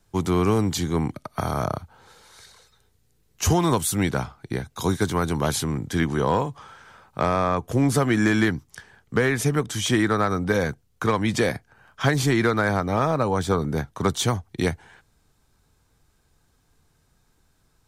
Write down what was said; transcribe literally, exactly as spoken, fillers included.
부들은 지금 아 초는 없습니다. 예, 거기까지만 좀 말씀드리고요. 아, 공삼일일 님 매일 새벽 두 시에 일어나는데 그럼 이제 한 시에 일어나야 하나라고 하셨는데 그렇죠. 예.